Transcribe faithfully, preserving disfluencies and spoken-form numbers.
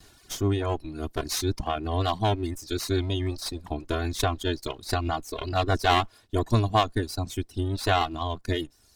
书也有我们的粉丝团哦，然后名字就是命运青红灯，向这走向那走。那大家有空的话可以上去听一下，然后可以